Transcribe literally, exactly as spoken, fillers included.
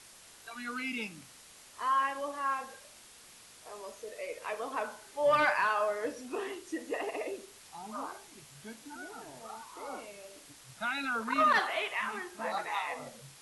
Tell me a reading. I will have, I almost said eight. I will have four hours by today. All right. Good job. Yeah, Tyler, read it. I will have eight hours by today.